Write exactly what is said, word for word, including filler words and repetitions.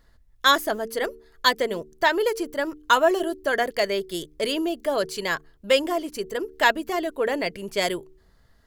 ఆ సంవత్సరం అతను తమిళ చిత్రం అవళ్ ఒరు తోదర్ కథైకి రీమేక్గా వచ్చిన బెంగాలీ చిత్రం కబితాలో కూడా నటించారు.